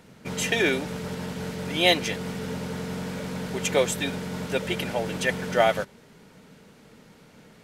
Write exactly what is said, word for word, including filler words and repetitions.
to the engine, which goes through the peak and hold injector driver.